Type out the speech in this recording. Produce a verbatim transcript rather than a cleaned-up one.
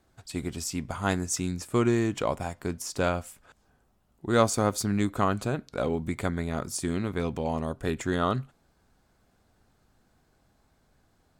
So you get to see behind the scenes footage, all that good stuff. We also have some new content that will be coming out soon, available on our Patreon.